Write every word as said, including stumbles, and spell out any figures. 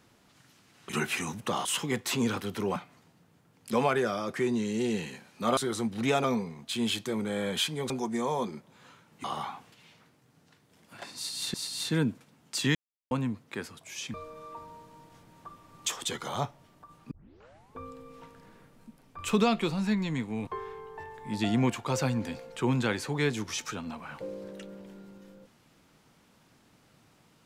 이럴 필요 없다. 소개팅이라도 들어와. 너 말이야 괜히 나라에서 무리하는 진씨 때문에 신경 쓴 거면 야. 시, 실은 지혜 어머님께서 주신 처제가? 초등학교 선생님이고 이제 이모 조카 사이인데 좋은 자리 소개해주고 싶으셨나 봐요.